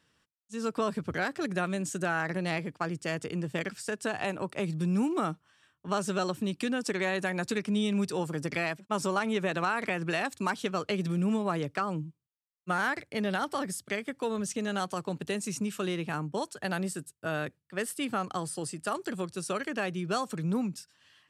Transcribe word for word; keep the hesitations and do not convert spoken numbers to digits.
Het is ook wel gebruikelijk dat mensen daar hun eigen kwaliteiten in de verf zetten en ook echt benoemen wat ze wel of niet kunnen, terwijl je daar natuurlijk niet in moet overdrijven. Maar zolang je bij de waarheid blijft, mag je wel echt benoemen wat je kan. Maar in een aantal gesprekken komen misschien een aantal competenties niet volledig aan bod. En dan is het uh, kwestie van als sollicitant ervoor te zorgen dat je die wel vernoemt.